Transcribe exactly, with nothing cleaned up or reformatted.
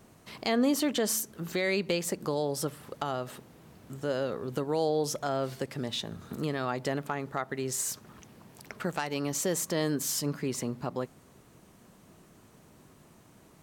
And these are just very basic goals of, of the, the roles of the commission. You know, identifying properties, providing assistance, increasing public